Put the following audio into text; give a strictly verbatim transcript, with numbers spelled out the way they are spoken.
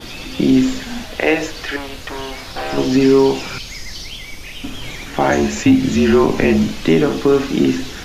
is S three two four zero five six zero and date of birth is